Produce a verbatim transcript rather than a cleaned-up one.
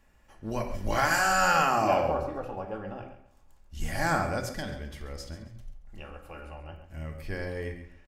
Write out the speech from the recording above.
What? Wow. Yeah, of course. He wrestled like every night. Yeah, that's kind of interesting. Yeah, Ric Flair's on there. Okay.